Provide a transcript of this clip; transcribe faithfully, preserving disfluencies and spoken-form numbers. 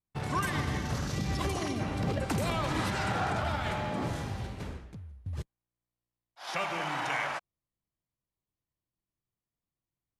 Sudden death.